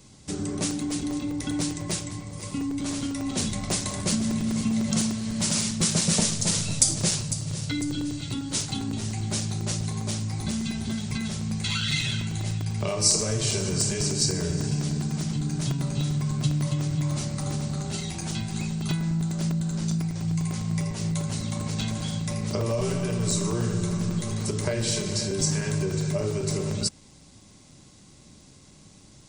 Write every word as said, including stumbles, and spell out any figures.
Isolation is necessary. Alone in his room, the patient is handed over to himself.